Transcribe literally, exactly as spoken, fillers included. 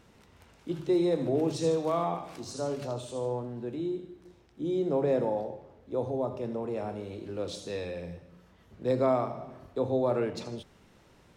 이때에 모세와 이스라엘 자손들이 이 노래로 여호와께 노래하니 일렀으되 내가 여호와를 찬송